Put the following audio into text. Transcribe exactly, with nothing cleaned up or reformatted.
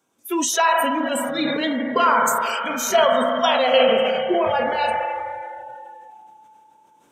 Two shots and you can sleep in box. Them shells are splatter haters. Going like that.